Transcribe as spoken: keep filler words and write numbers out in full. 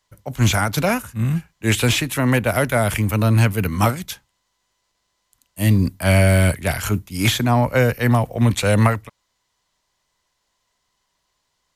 op een zaterdag. Mm. Dus dan zitten we met de uitdaging van dan hebben we de markt. En uh, ja, goed, die is er nou uh, eenmaal om het uh, marktplein.